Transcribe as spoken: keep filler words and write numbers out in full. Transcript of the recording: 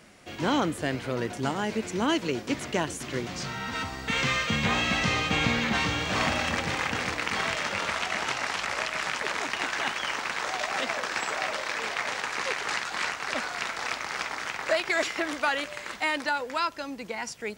Now on Central, it's live, it's lively, it's Gas Street. Thank you, everybody, and uh, welcome to Gas Street.